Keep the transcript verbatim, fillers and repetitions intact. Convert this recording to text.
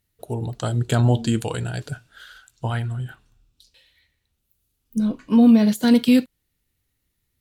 kulma tai mikä motivoi näitä vainoja? No mun mielestä ainakin